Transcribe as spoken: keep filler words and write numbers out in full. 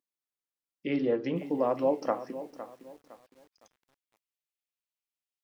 Ele é vinculado ao tráfico.